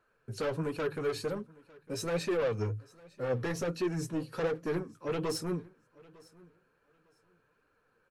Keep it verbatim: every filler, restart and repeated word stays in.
Etrafımdaki arkadaşlarım mesela şey vardı. E, Behzat Ç. dizisindeki karakterin arabasının